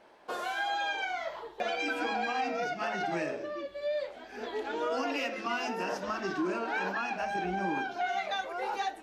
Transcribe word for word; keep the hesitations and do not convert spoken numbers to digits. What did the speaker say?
If your mind is managed well, only a mind that's managed well, a mind that's renewed,